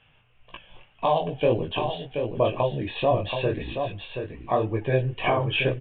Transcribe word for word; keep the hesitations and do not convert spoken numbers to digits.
All villages, but only some cities, are within township